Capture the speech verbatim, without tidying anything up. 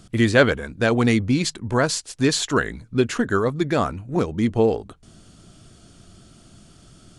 It is evident that when a beast breasts this string, the trigger of the gun will be pulled.